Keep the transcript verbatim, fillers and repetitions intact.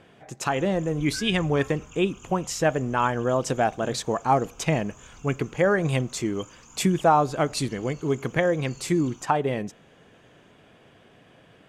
The tight end, and you see him with an eight point seven nine relative athletic score out of ten when comparing him to two thousand. Oh, excuse me, when, when comparing him to tight ends